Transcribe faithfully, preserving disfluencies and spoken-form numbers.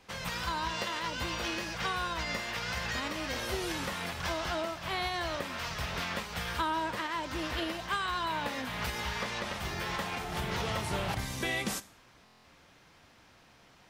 R I V E R. I need a C O O L. R I D E R. He was a big